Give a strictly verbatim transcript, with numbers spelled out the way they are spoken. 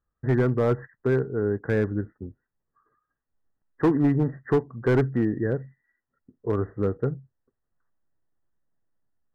Daha çıkıp da e, kayabilirsiniz. Çok ilginç, çok garip bir yer orası zaten.